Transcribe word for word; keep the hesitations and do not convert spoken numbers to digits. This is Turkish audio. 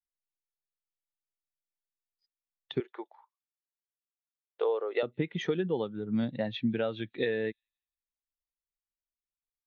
Türk hukuku. Doğru. Ya, peki şöyle de olabilir mi? Yani, şimdi birazcık, eee